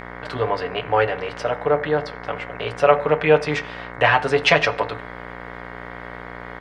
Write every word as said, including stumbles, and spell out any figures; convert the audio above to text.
Tudom, az egy né- majdnem négyszer akkora piac, vagy most már négyszer akkora piac is, de hát az egy cseh csapatok.